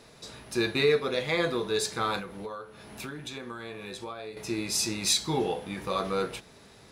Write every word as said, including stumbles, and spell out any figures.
to be able to handle this kind of work through Jim Moran and his Y A T C school, Youth Automotive